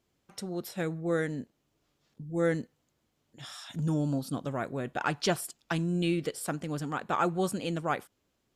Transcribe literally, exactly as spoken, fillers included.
towards her weren't weren't normal's not the right word, but I just I knew that something wasn't right, but I wasn't in the right